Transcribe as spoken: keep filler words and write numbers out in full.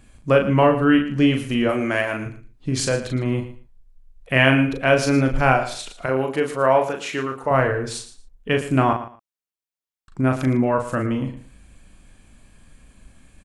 "Let Marguerite leave the young man," he said to me, "and, as in the past, I will give her all that she requires. If not, nothing more from me."